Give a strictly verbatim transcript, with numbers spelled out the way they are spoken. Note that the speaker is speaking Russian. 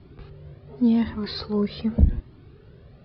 Нервы, слухи.